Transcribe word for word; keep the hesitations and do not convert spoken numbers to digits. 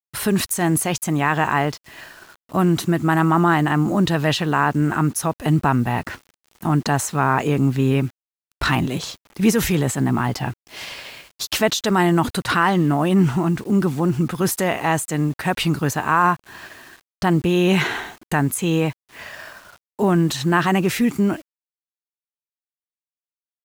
fünfzehn, sechzehn Jahre alt und mit meiner Mama in einem Unterwäscheladen am Zopp in Bamberg. Und das war irgendwie peinlich, wie so vieles in dem Alter. Ich quetschte meine noch total neuen und ungewohnten Brüste erst in Körbchengröße A, dann B, dann C. Und nach einer gefühlten